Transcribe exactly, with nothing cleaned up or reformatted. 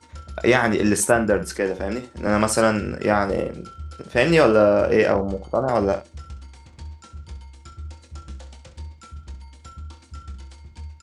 يعني الستاندردز كده فاهمني، ان انا مثلا يعني فاهمني ولا ايه، او مقتنع ولا لا؟